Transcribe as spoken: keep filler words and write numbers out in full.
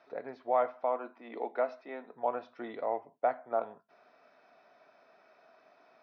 and his wife founded the Augustinian monastery of Backnang.